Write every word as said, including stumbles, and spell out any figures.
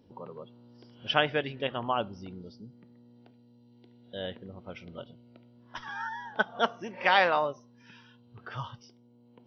Oh Gott, oh Gott. Wahrscheinlich werde ich ihn gleich nochmal besiegen müssen. Äh, ich bin auf der falschen Seite. Das sieht geil aus. Oh Gott.